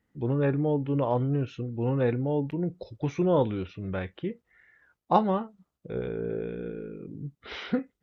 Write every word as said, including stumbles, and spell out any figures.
Bunun elma olduğunu anlıyorsun. Bunun elma olduğunun kokusunu alıyorsun belki. Ama eee,